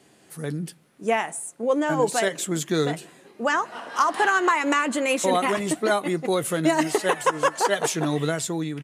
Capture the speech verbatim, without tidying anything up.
friend. Yes. Well, no, and the but... sex was good. But, well, I'll put on my imagination hat. All right, when you split up with your boyfriend and the sex was exceptional, but that's all you would...